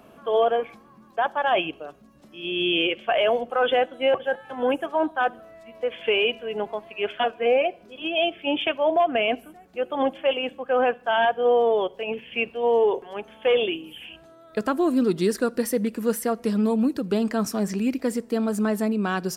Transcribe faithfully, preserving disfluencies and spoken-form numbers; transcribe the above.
Toras da Paraíba. E é um projeto que eu já tinha muita vontade de ter feito e não conseguia fazer. E, enfim, chegou o momento. E eu estou muito feliz porque o resultado tem sido muito feliz. Eu estava ouvindo o disco e eu percebi que você alternou muito bem canções líricas e temas mais animados.